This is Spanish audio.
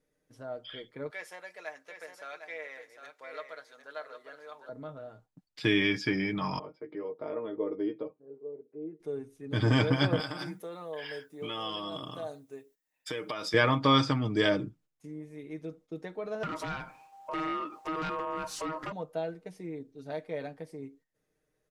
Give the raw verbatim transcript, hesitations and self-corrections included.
O sea, que creo que ese era el que la gente pensaba que después de la operación de la rodilla no iba a jugar más, ¿verdad? Sí, sí, no, se equivocaron, el gordito. El gordito, y si no fue el gordito, no, metió no, bastante. Se pasearon todo ese mundial. Sí, sí, y tú, tú te acuerdas de como tal, que si, tú sabes que eran que si